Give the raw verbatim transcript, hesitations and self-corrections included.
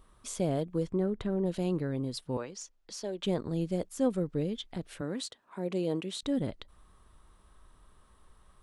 he said with no tone of anger in his voice, so gently that Silverbridge at first hardly understood it.